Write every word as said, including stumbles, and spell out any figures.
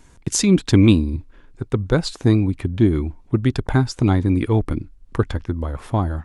It seemed to me that the best thing we could do would be to pass the night in the open, protected by a fire.